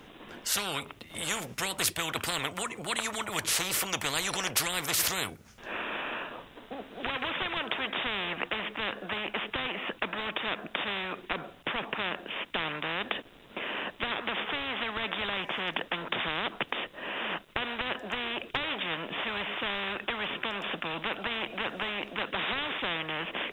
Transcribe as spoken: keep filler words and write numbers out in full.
So, you've brought this bill to Parliament. What, what do you want to achieve from the bill? Are you going to drive this through? Well, what I want to achieve is that the estates are brought up to a proper standard, that the fees are regulated and capped, and that the agents who are so irresponsible, that the, that the, that the house owners